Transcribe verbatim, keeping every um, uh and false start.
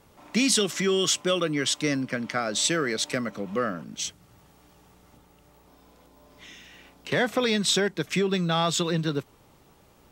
Diesel fuel spilled on your skin can cause serious chemical burns. Carefully insert the fueling nozzle into the